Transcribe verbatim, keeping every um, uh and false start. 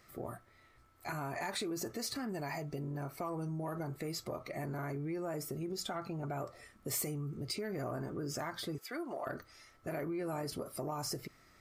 for. Uh, actually, it was at this time that I had been uh, following Morg on Facebook, and I realized that he was talking about the same material, and it was actually through Morg that I realized what philosophy